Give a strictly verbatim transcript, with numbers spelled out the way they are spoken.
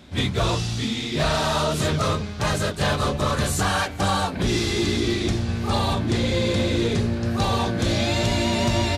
Because Beelzebub has a devil put aside for me, for me, for me.